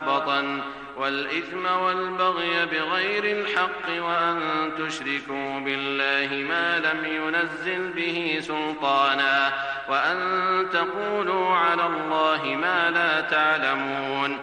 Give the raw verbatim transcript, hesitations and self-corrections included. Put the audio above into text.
بطن والإثم والبغي بغير الحق وأن تشركوا بالله ما لم ينزل به سلطانا وأن تقولوا على الله ما لا تعلمون.